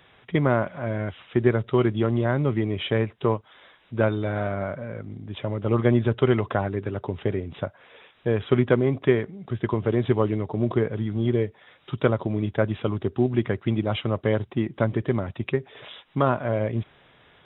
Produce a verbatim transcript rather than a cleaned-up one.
Il tema eh, federatore di ogni anno viene scelto dal, eh, diciamo, dall'organizzatore locale della conferenza. Eh, solitamente queste conferenze vogliono comunque riunire tutta la comunità di salute pubblica e quindi lasciano aperti tante tematiche, ma eh, in